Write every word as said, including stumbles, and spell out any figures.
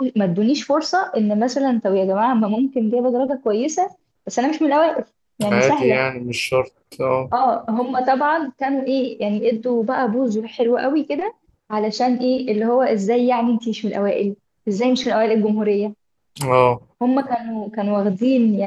ما ادونيش فرصة ان مثلا طب يا جماعة ما ممكن جايبة درجة كويسة بس انا مش من الاوائل، يعني عادي سهلة. يعني مش شرط اه. اه هم طبعا كانوا ايه يعني ادوا بقى بوز حلو قوي كده، علشان ايه اللي هو ازاي يعني انتي مش من الاوائل، ازاي مش من اوائل الجمهورية. اه هم كانوا كانوا واخدين